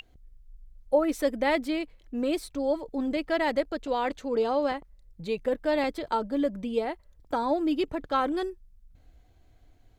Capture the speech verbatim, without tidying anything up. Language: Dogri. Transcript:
होई सकदा ऐ जे में स्टोव उं'दे घरै दे पचोआड़ छोड़ेआ होऐ। जेकर घरै च अग्ग लगदी ऐ तां ओह् मिगी फटकारङन।